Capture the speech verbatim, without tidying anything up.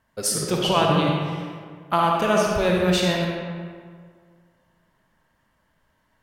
Dokładnie. A teraz pojawiła się